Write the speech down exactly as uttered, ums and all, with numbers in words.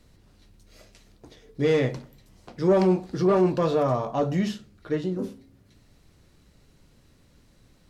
Beh, giocavamo, giocavamo un po' a Dus, credi?